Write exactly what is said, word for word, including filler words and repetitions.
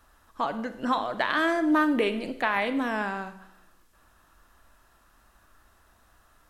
Họ họ đã mang đến những cái mà